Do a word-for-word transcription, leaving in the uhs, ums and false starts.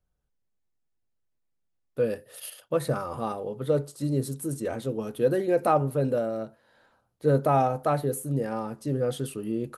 对，我想哈，我不知道仅仅是自己，还是我觉得应该大部分的这大大学四年啊，基本上是属于